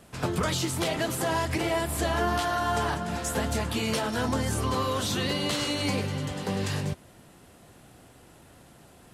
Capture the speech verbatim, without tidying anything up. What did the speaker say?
Проще снегом согреться, стать океаном из лужи.